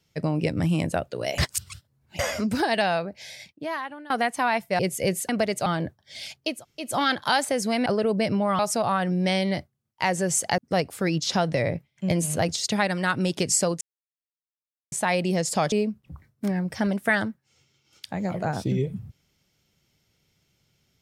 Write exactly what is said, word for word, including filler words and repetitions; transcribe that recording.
I'm going to get my hands out the way. But um, yeah, I don't know. That's how I feel. It's it's but it's on it's it's on us as women a little bit more, also on men as a as, like for each other, mm-hmm. and like just try to not make it so t- society has taught you where I'm coming from. I got I that. See it.